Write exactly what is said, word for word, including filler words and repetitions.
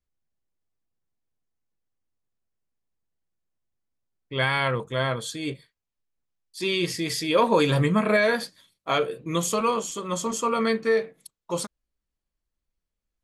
Claro, claro, sí. Sí, sí, sí. Ojo, y las mismas redes, ah, no solo, no son solamente cosas